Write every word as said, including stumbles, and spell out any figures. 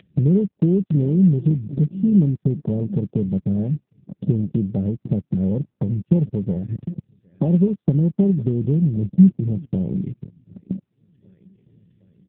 मेरे कोच ने मुझे दुखी मन से कॉल करके बताया कि उनकी बाइक का टायर पंचर हो गया है और वे समय पर दो दिन नहीं पहुंच पाएंगे।